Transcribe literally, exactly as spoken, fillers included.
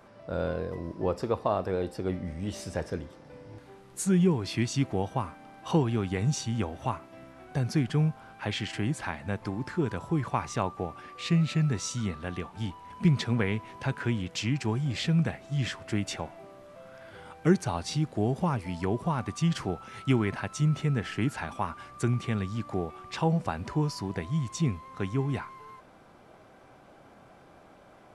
呃，我这个话的这个语义是在这里。自幼学习国画，后又研习油画，但最终还是水彩那独特的绘画效果深深地吸引了柳毅，并成为他可以执着一生的艺术追求。而早期国画与油画的基础，又为他今天的水彩画增添了一股超凡脱俗的意境和优雅。